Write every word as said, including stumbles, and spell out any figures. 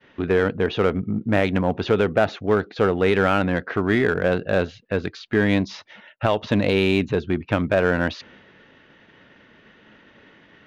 their their sort of magnum opus or their best work sort of later on in their career as as, as experience helps and aids as we become better in our